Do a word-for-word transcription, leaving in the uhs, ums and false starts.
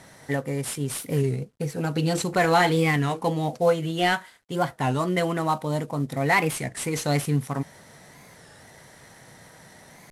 Lo que decís, eh, es una opinión súper válida, ¿no? Como hoy día, digo, hasta dónde uno va a poder controlar ese acceso a esa información